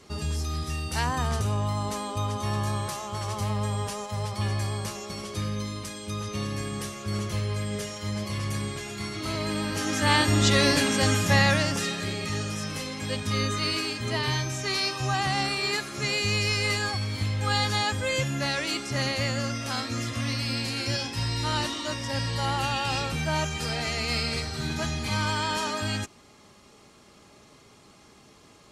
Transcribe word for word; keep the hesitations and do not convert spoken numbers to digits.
at all. Moons and Junes and Ferris wheels, the dizzy dancing way you feel when every fairy tale comes real. I've looked at love that way, but now it's